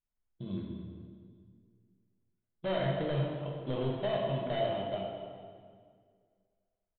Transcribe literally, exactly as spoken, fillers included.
Mm. No, es que los, los usados son caros acá.